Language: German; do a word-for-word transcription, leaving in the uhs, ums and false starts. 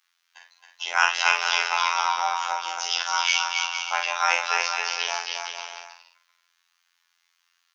Die Anständigkeit verliert sich rasch bei der Einheit des Landes.